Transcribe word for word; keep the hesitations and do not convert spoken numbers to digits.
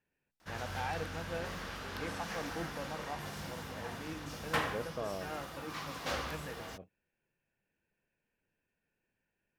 يعني ابقى عارف مثلا ليه حصل ضربه مره واحده في الارض، او ليه المكان اللي يا اكتشف اسطى، فيها طريقه تنقل حاجات زي كده.